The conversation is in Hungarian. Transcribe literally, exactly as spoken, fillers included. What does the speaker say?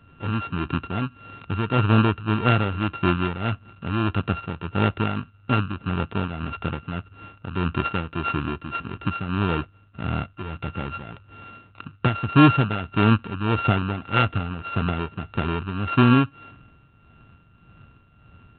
az ismét itt van, ezért azt gondoltuk, hogy erre a hétvégére a jó tapasztalatok alapján adjuk meg a polgármestereknek a döntés lehetőségét ismét, hiszen jól e, éltek ezzel. Persze főszabályként egy országban általános szabályoknak kell érvényesülni,